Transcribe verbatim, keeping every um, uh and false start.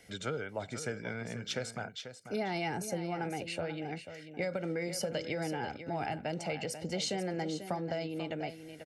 to do, like you said, in, in a chess match. Yeah, yeah. So yeah, you want to yeah. make so sure, you know, you're able to move so that you're in a more advantageous position, and then from there you need to make